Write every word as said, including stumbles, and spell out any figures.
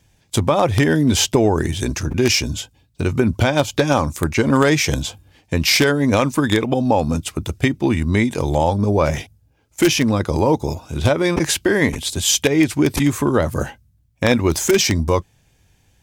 It's about hearing the stories and traditions that have been passed down for generations and sharing unforgettable moments with the people you meet along the way. Fishing like a local is having an experience that stays with you forever. And with FishingBook,